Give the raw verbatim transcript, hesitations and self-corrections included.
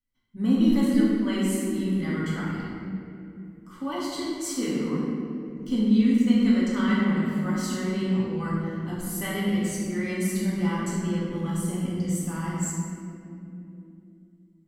Maybe visit a place you've never tried. Question two. Can you think of a time when a frustrating or upsetting experience turned out to be a blessing in disguise?